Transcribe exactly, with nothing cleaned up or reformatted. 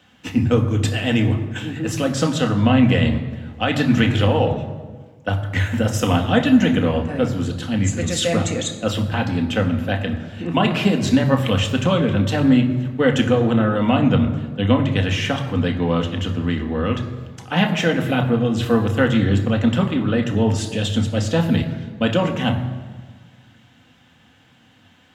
be no good to anyone. It's like some sort of mind game. I didn't drink at all. That, that's the line. I didn't drink at all because it was a tiny so little scrap. That's from Paddy and Terman Feckin. My kids never flush the toilet and tell me where to go when I remind them they're going to get a shock when they go out into the real world. I haven't shared a flat with others for over thirty years, but I can totally relate to all the suggestions by Stephanie. My daughter can't